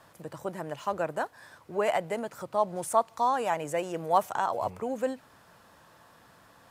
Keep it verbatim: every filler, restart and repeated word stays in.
بتاخدها من الحجر ده، وقدمت خطاب مصادقه يعني زي موافقه او ابروفل